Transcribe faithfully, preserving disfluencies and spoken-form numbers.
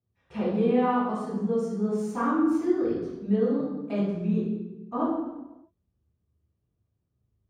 karriere og så videre og så videre, samtidigt med at vi op